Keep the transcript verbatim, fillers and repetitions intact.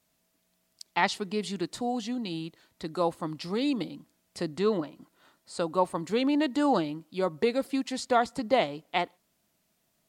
Ashford gives you the tools you need to go from dreaming to doing. So go from dreaming to doing. Your bigger future starts today at